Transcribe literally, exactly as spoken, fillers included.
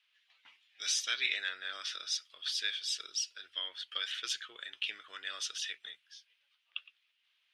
The study and analysis of surfaces involves both physical and chemical analysis techniques.